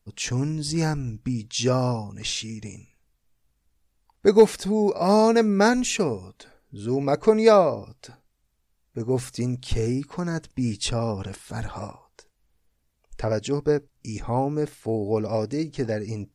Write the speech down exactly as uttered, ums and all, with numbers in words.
چون زیم بی جان شیرین. بگفت او آن من شد زو مکن یاد، بگفت این کی کند بیچاره فرهاد. توجه به ایهام فوق‌العاده‌ای که در این